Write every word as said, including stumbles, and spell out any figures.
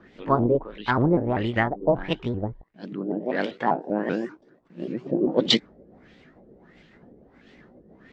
responde a una realidad objetiva, ad una realtà objettiva.